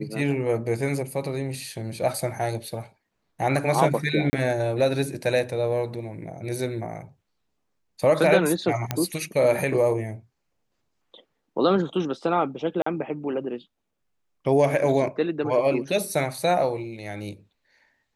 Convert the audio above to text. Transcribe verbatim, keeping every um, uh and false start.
كتير بتنزل الفترة دي، مش مش أحسن حاجة بصراحة. عندك مثلا عبط فيلم يعني. آه، ولاد رزق تلاتة ده برضه لما نزل، مع اتفرجت تصدق عليه انا بس لسه ما ما حسيتوش شفتوش ك- حلو أوي يعني. والله ما شفتوش، بس انا بشكل عام بحب ولاد رزق. هو بس هو التالت ده ما هو شفتوش. القصة نفسها أو ال- يعني